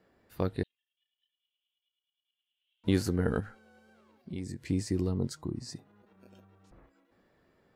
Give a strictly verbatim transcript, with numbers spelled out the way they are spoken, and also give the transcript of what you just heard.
Fuck it. Use the mirror. Easy peasy lemon squeezy.